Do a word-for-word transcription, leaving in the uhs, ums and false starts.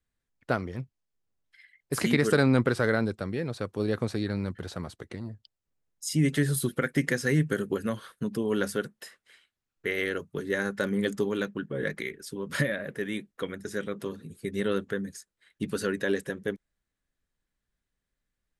También. Es que Sí, quería estar pero en una empresa grande también, o sea, podría conseguir en una empresa más pequeña. sí, de hecho hizo sus prácticas ahí, pero pues no, no tuvo la suerte. Pero pues ya también él tuvo la culpa, ya que su papá, te di, comenté hace rato, ingeniero de Pemex, y pues ahorita él está en Pemex.